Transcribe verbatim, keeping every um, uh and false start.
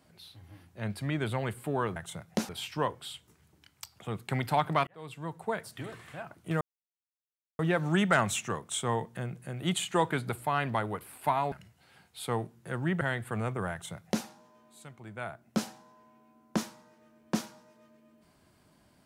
Mm-hmm. And to me, there's only four of the accent, the strokes. So can we talk about yeah. those real quick? Let's do it, yeah. You know, you have rebound strokes, so, and, and each stroke is defined by what follows. So a rebound for another accent, simply that.